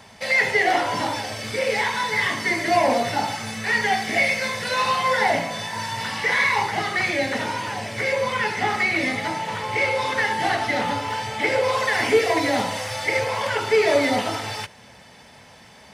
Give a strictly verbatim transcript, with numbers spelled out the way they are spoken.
Lifted up, the everlasting door, and the King of glory shall come in. He want to come in. He want to touch you. He want to heal you. He want to feel you.